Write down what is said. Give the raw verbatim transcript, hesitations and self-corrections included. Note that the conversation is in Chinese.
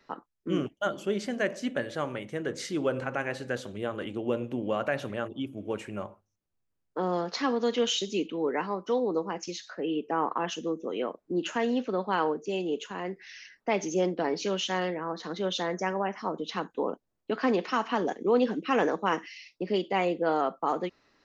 好，嗯，嗯，那所以现在基本上每天的气温它大概是在什么样的一个温度？我要带什么样的衣服过去呢？呃，差不多就十几度，然后中午的话，其实可以到二十度左右。你穿衣服的话，我建议你穿带几件短袖衫，然后长袖衫加个外套就差不多了，就看你怕不怕冷。如果你很怕冷的话，你可以带一个薄的。